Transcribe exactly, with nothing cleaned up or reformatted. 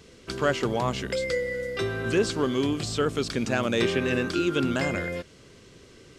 Pressure washers. This removes surface contamination in an even manner.